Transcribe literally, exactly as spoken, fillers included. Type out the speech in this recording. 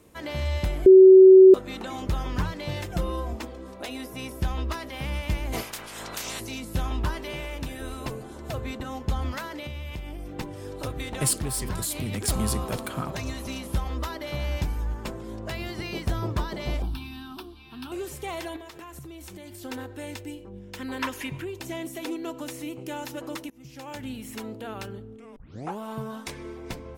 Exclusive to spin x music dot com. Mistakes on a baby, and I know if you pretend say you no go see girls, we go keep you shorties and darling. Wow.